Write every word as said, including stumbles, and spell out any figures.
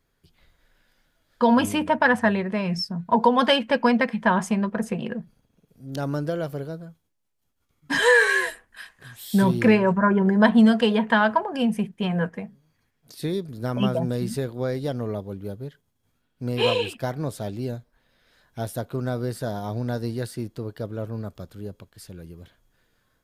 ¿Cómo hiciste para salir de eso? ¿O cómo te diste cuenta que estabas siendo perseguido? La mandé a la fregada. No creo, Sí, pero yo me imagino que ella estaba como que insistiéndote. sí, pues nada más Ella me sí. hice güey, ya no la volví a ver. Me iba a buscar, no salía. Hasta que una vez a, a una de ellas sí tuve que hablar a una patrulla para que se la llevara.